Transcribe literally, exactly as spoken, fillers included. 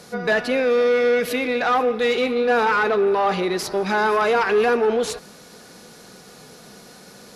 في الأرض إلا على الله رزقها ويعلم مستقبلها